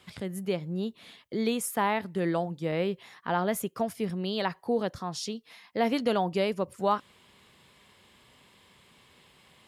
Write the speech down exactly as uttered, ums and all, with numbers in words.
mercredi dernier, les serres de Longueuil. Alors là, c'est confirmé, la Cour a tranché. La ville de Longueuil va pouvoir